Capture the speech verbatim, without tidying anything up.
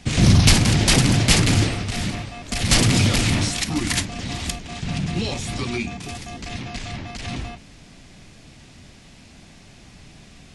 Killing spree. Lost the lead.